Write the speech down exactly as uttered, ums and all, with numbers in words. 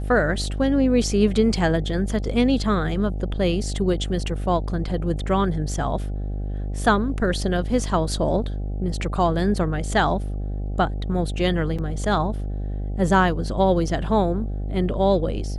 First, when we received intelligence at any time of the place to which Mister Falkland had withdrawn himself, some person of his household, Mister Collins or myself, but most generally myself, as I was always at home, and always,